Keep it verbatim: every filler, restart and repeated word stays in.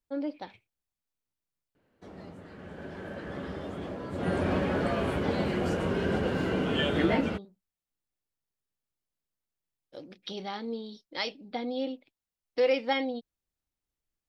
¿Dónde está? ¿Qué Dani? Ay, Daniel, tú eres Dani.